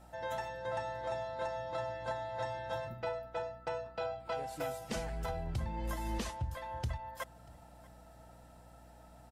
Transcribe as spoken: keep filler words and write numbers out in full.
Guess who's back?